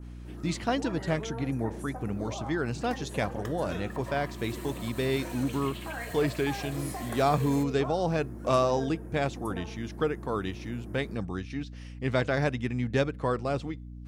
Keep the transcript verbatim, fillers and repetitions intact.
These kinds of attacks are getting more frequent and more severe, and it's not just Capital One. Equifax, Facebook, eBay, Uber, PlayStation, Yahoo, they've all had uh, leaked password issues, credit card issues, bank number issues. In fact, I had to get a new debit card last week